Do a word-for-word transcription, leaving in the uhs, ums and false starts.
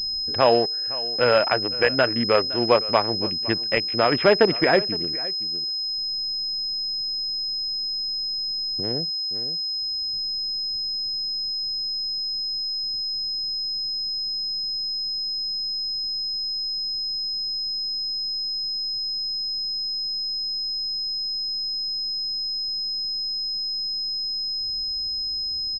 Tau, äh, also wenn dann lieber sowas machen, wo die Kids Action haben. Ich weiß ja nicht, wie alt die sind. Hm? Hm?